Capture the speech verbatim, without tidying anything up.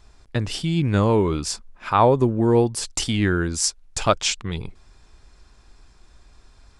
And he knows how the world's tears touched me.